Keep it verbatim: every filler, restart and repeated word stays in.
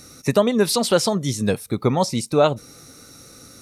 C'est en mille neuf cent soixante-dix-neuf que commence l'histoire